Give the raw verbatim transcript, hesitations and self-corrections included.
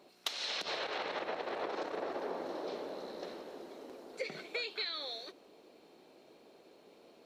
Damn!